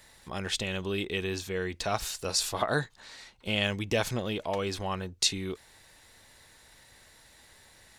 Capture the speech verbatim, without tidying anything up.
Understandably, it is very tough thus far, and we definitely always wanted to